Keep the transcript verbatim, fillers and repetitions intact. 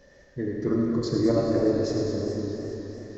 electrónico se dio a la tarea de hacer